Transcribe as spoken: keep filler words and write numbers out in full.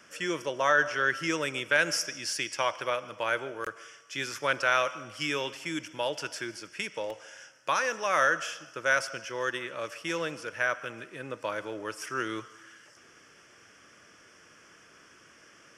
A few of the larger healing events that you see talked about in the Bible, where Jesus went out and healed huge multitudes of people, by and large, the vast majority of healings that happened in the Bible were through